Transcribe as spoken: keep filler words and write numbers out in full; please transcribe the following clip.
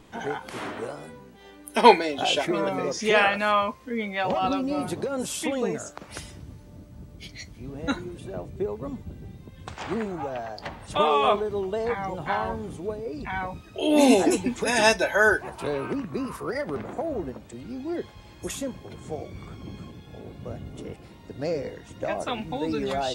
Oh man, just shot me in the face. Yeah, I know. We're gonna get a lot of. What needs a gunslinger? You have yourself, Pilgrim. You uh, throw a little leg in harm's way. Ow! Oh, that had to hurt. Uh, we'd be forever beholden to you. We're we're simple folk. Oh, but uh, the mayor's daughter, you lay your eyes